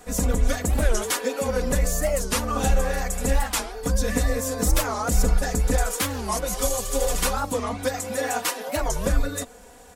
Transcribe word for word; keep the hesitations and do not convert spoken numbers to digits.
It's in the back mirror, and all the naysayers don't know how to act now. Put your hands in the sky, I said back down. I've been going for a while, but I'm back now. Got my family.